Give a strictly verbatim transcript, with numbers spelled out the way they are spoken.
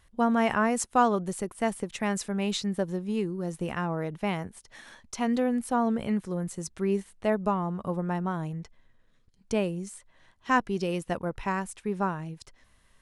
While my eyes followed the successive transformations of the view as the hour advanced, tender and solemn influences breathed their balm over my mind. Days, happy days that were past, revived.